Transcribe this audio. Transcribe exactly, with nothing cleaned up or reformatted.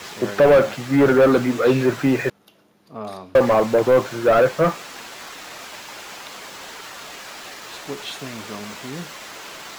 والطبق الكبير ده اللي بيبقى ينزل فيه حته اه مع البطاطس دي عارفها. Switch things on here.